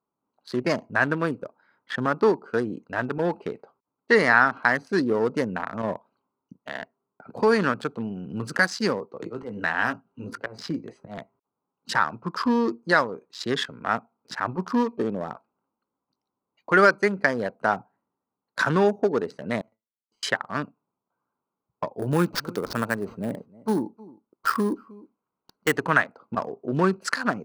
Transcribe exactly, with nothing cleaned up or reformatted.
随便，难的もいいと。什么都可以、何でも OK と。这样还是有点难哦。えー、こういうのちょっと難しいよと。有点難。難しいですね。想不出要写什么。想不出というのは、これは前回やった可能保護でしたね。想。思いつくとかそんな感じですね。不、出、出てこないと。まあ、思いつかない。